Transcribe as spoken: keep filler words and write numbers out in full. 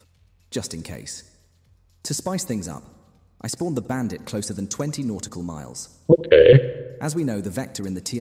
just in case. To spice things up, I spawned the bandit closer than twenty nautical miles. Okay. As we know, the vector in the T